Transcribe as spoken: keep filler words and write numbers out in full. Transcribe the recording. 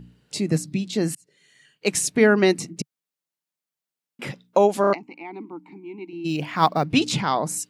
to this Beaches experiment over at the Annenberg Community Ho- uh, Beach House